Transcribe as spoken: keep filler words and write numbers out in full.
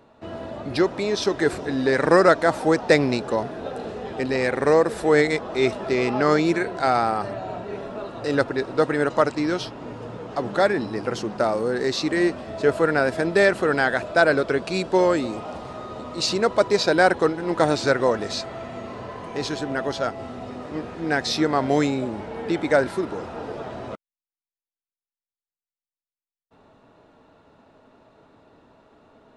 Yo pienso que el error acá fue técnico. El error fue este, no ir a, en los dos primeros partidos a buscar el, el resultado. Es decir, se fueron a defender, fueron a gastar al otro equipo y, y si no pateas al arco nunca vas a hacer goles. Eso es una cosa, un axioma muy típica del fútbol.